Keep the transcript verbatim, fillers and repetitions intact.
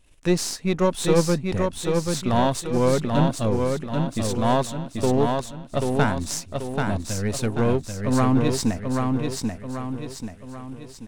This he drops this over he drops over his last word last word his last thought a fancy a fancy there is a rope around his neck around his neck around his neck around his neck